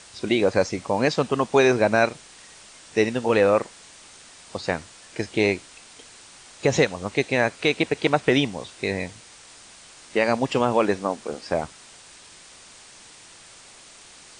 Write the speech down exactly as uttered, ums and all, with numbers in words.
su liga. O sea, si con eso tú no puedes ganar teniendo un goleador, o sea, ¿qué, qué, qué hacemos, no? ¿Qué, qué, qué, qué, qué más pedimos? Que, que haga mucho más goles, no, pues, o sea...